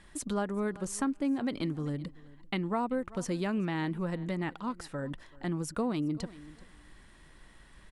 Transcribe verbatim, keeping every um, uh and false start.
Bludward was something of an invalid, and Robert was a young man who had been at Oxford and was going into